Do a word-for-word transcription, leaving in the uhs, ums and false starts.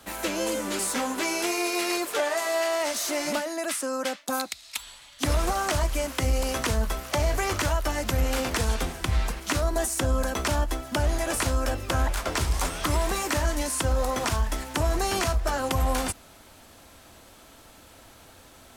Feeling so refreshing. My little soda pop. You're all I can think of. Every drop I drink up. You're my soda pop. My little soda pop. Cool me down, you're so hot. Pull me up, I won't.